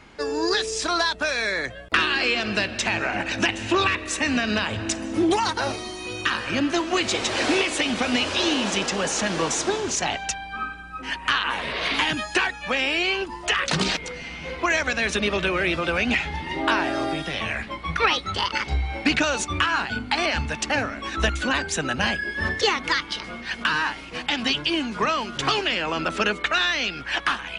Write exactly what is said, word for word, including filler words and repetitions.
Wrist slapper! I am the terror that flaps in the night. What? I am the widget missing from the easy-to-assemble swing set. I am Darkwing Duck. Wherever there's an evildoer evil-doing, I'll be there. Great, Dad. Because I am the terror that flaps in the night. Yeah, gotcha. I am the ingrown toenail on the foot of crime. I